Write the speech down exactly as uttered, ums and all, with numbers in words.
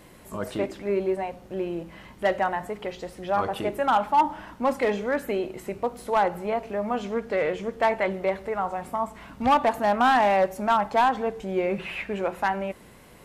Okay. Tu fais toutes les, les, les alternatives que je te suggère. Okay. Parce que, tu sais, dans le fond, moi, ce que je veux, c'est, c'est pas que tu sois à diète. Là. Moi, je veux que tu aies ta liberté dans un sens. Moi, personnellement, euh, tu me mets en cage, là, puis euh, je vais faner.